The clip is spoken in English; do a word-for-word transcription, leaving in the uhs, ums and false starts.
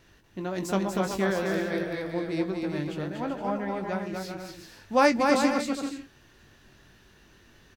You know, and some of us here, I, I, I won't be able to mention. I want to honor you guys. Why? Because, because